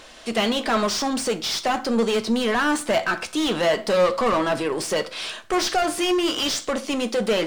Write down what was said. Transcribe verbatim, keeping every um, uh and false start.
Titanic ka më shumë se shtatëmbëdhjetë mijë raste aktive të koronavirusit. Për shkallëzimi i shpërthimit të del